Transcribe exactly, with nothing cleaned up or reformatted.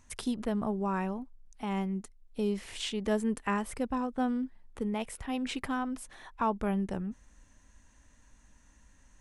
keep them a while, and if she doesn't ask about them the next time she comes, I'll burn them.